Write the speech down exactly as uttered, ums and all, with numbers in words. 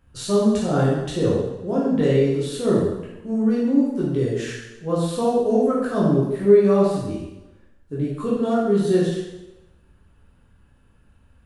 Some time till one day the servant who removed the dish was so overcome with curiosity that he could not resist